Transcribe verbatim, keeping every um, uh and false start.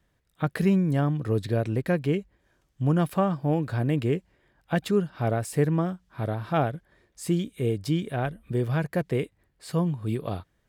ᱟᱹᱠᱷᱨᱤᱧ ᱧᱟᱢ ᱨᱳᱡᱜᱟᱨ ᱞᱮᱠᱟᱜᱮ ᱢᱩᱱᱟᱯᱷᱟ ᱦᱚᱸ ᱜᱷᱟᱱᱮ ᱜᱮ ᱟᱹᱪᱩᱨ ᱦᱟᱨᱟ ᱥᱮᱨᱢᱟ ᱦᱟᱨᱟ ᱦᱟᱨ (ᱥᱤ ᱮ ᱡᱤ ᱟᱨ) ᱵᱮᱣᱦᱟᱨ ᱠᱟᱛᱮ ᱥᱚᱝ ᱦᱩᱭᱩᱜᱼᱟ ᱾